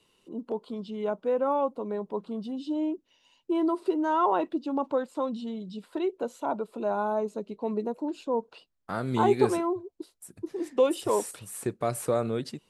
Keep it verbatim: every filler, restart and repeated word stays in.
um pouquinho de aperol, tomei um pouquinho de gin. E no final, aí pedi uma porção de, de fritas, sabe? Eu falei, ah, isso aqui combina com chopp. Aí Amiga, tomei um- uns dois chopp. você passou a noite